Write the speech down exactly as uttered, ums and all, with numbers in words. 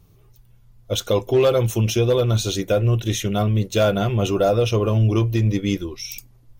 Es calculen en funció de la necessitat nutricional mitjana mesurada sobre un grup d'individus.